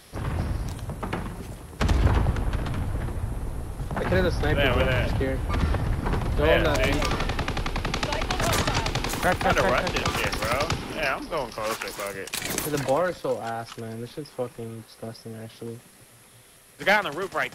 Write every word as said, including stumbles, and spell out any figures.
I can hit a sniper, yeah, but I'm scared. Go yeah, on that beach. I'm trying to run this shit, bro. Yeah, I'm going closer, fuck it. The bar is so ass, man. This shit's fucking disgusting, actually. The guy on the roof right